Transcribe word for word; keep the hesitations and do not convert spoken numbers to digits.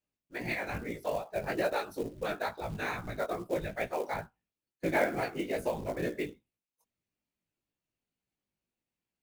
ไม่ให้อาหารรีสอร์ทแต่ถ้ายาดังสูงมาจากลำน้ำมันก็ต้องควรจะไปเท่ากันคือกลายเป็นว่า พี แค่สองเราไม่ได้ปิด